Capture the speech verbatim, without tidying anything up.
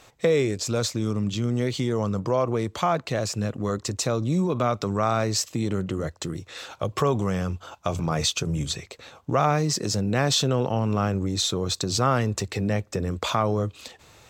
Hey, it's Leslie Odom Junior here on the Broadway Podcast Network to tell you about the Rise Theater Directory, a program of Maestra Music. Rise is a national online resource designed to connect and empower